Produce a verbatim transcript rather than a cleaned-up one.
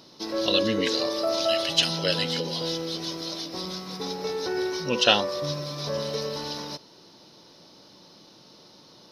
好了，秘密了，还没讲回来给我。牧场。